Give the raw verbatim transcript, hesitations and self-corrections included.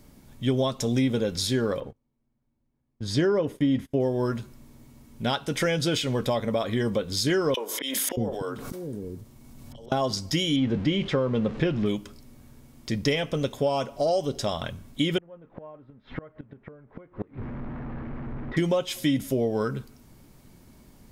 you'll want to leave it at zero. Zero feed forward, not the transition we're talking about here, but zero feed forward allows D, the D term in the P I D loop, to dampen the quad all the time, even when the quad is instructed to turn quickly. Too much feed forward